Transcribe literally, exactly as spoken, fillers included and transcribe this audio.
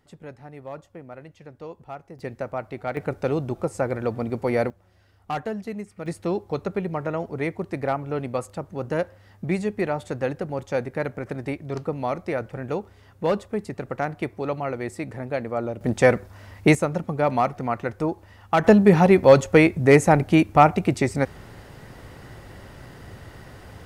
ప్రధాని వాజ్పేయి మరణించడంతో భారతీయ జనతా పార్టీ కార్యకర్తలు దుఃఖసాగరంలో మునిగిపోయారు. అటల్జీని స్మరిస్తూ కొత్తపల్లి మండలం రేకుర్తి గ్రామంలోని బస్టాప్ వద్ద బీజేపీ రాష్ట్ర దళిత మోర్చా అధికార ప్రతినిధి దుర్గం మారుతి ఆధ్వర్యంలో వాజ్పేయి చిత్రపటానికి పూలమాల వేసి ఘనంగా నివాళులర్పించారు. ఈ సందర్భంగా మారుతి మాట్లాడుతూ అటల్ బిహారీ వాజ్పేయి దేశానికి పార్టీకి చేసిన